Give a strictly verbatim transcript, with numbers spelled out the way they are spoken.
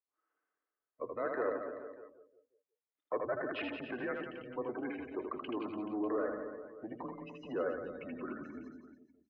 Однако, однако честь итальянских кинематографистов, как я уже говорил ранее, далеко не все они имели предысторию.